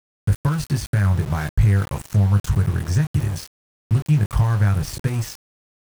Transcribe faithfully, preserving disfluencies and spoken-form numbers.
The first is founded by a pair of former Twitter executives looking to carve out a space